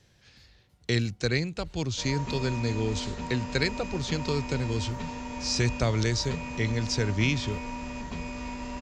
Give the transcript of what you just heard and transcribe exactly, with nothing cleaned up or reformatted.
el treinta por ciento del negocio, el treinta por ciento de este negocio se establece en el servicio.